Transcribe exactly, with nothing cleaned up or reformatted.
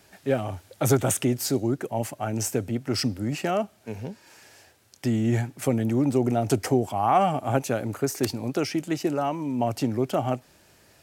Ja, also das geht zurück auf eines der biblischen Bücher. Mhm. Die von den Juden sogenannte Tora hat ja im Christlichen unterschiedliche Namen. Martin Luther hat